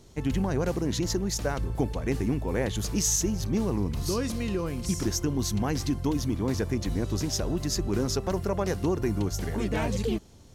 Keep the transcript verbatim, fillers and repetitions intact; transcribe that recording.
de maior abrangência no estado, com quarenta e um colégios e seis mil alunos. dois milhões. E prestamos mais de dois milhões de atendimentos em saúde e segurança para o trabalhador da indústria. Cuidar de quem